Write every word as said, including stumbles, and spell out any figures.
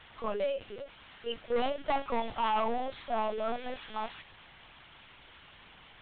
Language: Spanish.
colegio y cuenta con aún salones más